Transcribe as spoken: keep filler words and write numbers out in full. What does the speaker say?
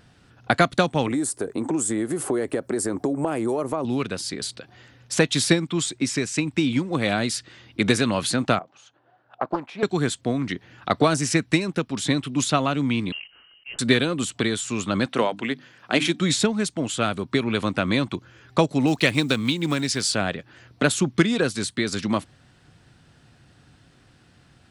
A capital paulista, inclusive, foi a que apresentou o maior valor da cesta, setecentos e sessenta e um reais e dezenove centavos. A quantia corresponde a quase setenta por cento do salário mínimo. Considerando os preços na metrópole, a instituição responsável pelo levantamento calculou que a renda mínima necessária para suprir as despesas de uma